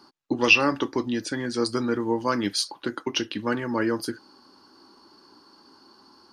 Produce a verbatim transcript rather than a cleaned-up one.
"Uważałem to podniecenie za zdenerwowanie wskutek oczekiwania mających